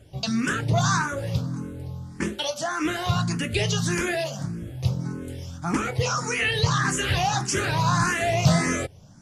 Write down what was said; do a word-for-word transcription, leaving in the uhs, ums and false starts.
And my pride, every time I walk to get you through it, I hope you realize I have tried.